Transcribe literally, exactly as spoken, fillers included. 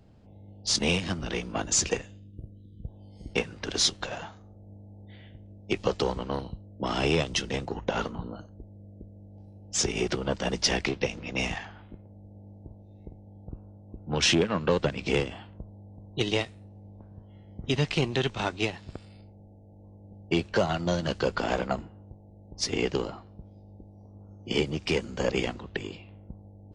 സ്നേഹം നിറയും മനസ്സില്. എന്തൊരു സുഖ. ഇപ്പൊ തോന്നുന്നു മായ അഞ്ജുനെയും കൂട്ടാറുന്നു. സേതുവിനെ തനിച്ചാക്കിയിട്ട് എങ്ങനെയാ? മുഷിയണുണ്ടോ തനിക്ക്? ഇല്ല, ഇതൊക്കെ എന്റെ ഒരു ഭാഗ്യ. ഈ കാണുന്നതിനൊക്കെ കാരണം സേതുവാ. എനിക്ക് എന്തറിയാം കുട്ടി.